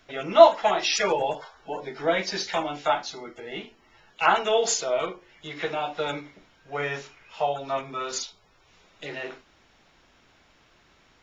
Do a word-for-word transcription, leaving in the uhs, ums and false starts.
you're not quite sure what the greatest common factor would be, and also you can add them with whole numbers in it